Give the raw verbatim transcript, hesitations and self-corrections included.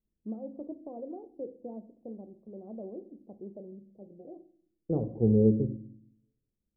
Mas, de qualquer forma, você acha que você não vai mais comer nada hoje? Tá pensando em ficar de boa? Não, comer eu tô...